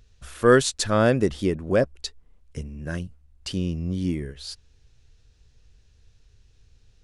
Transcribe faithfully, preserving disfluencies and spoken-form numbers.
First time that he had wept in nineteen years.